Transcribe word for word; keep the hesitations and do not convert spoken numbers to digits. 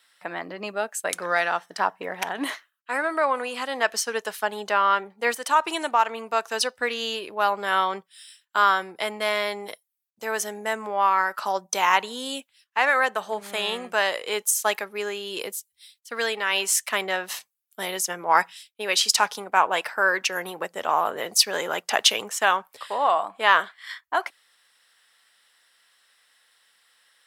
recommend any books, like right off the top of your head? I remember when we had an episode at the Funny Dom, there's the Topping and the Bottoming book. Those are pretty well known. Um, and then there was a memoir called Daddy. I haven't read the whole mm. thing, but it's like a really, it's it's a really nice kind of, well, it is a memoir. Anyway, she's talking about like her journey with it all, and it's really like touching. So cool. Yeah. Okay.